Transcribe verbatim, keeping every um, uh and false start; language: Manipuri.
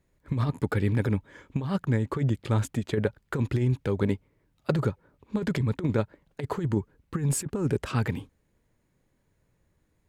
ꯃꯍꯥꯛꯄꯨ ꯀꯔꯦꯝꯅꯒꯅꯨ꯫ ꯃꯍꯥꯛꯅ ꯑꯩꯈꯣꯏꯒꯤ ꯀ꯭ꯂꯥꯁ ꯇꯤꯆꯔꯗ ꯀꯝꯄ꯭ꯂꯦꯟ ꯇꯧꯒꯅꯤ ꯑꯗꯨꯒ ꯃꯗꯨꯒꯤ ꯃꯇꯨꯡꯗ ꯑꯩꯈꯣꯏꯕꯨ ꯄ꯭ꯔꯤꯟꯁꯤꯄꯥꯜꯗ ꯊꯥꯒꯅꯤ꯫